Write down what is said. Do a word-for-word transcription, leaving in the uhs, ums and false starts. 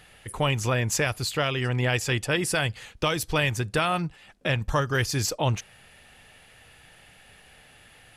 Queensland, South Australia and the A C T, saying those plans are done and progress is on track.